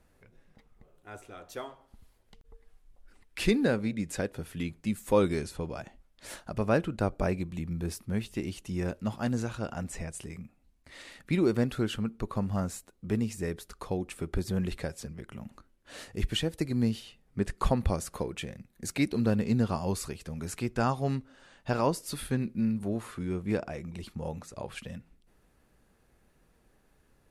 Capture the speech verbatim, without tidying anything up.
Alles klar, ciao. Kinder, wie die Zeit verfliegt, die Folge ist vorbei. Aber weil du dabei geblieben bist, möchte ich dir noch eine Sache ans Herz legen. Wie du eventuell schon mitbekommen hast, bin ich selbst Coach für Persönlichkeitsentwicklung. Ich beschäftige mich mit Kompass-Coaching. Es geht um deine innere Ausrichtung. Es geht darum, herauszufinden, wofür wir eigentlich morgens aufstehen.